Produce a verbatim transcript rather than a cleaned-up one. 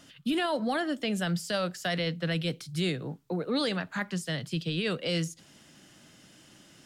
You know, one of the things I'm so excited that I get to do, really my practice then at T K U, is